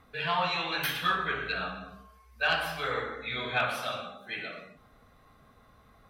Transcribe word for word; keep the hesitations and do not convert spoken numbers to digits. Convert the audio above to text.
how you'll interpret them, that's where you have some freedom.